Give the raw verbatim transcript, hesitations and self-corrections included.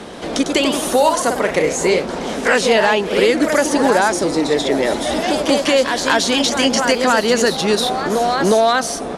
que tem força para crescer, para gerar emprego e para segurar seus investimentos. Porque a gente tem de ter clareza disso. Nós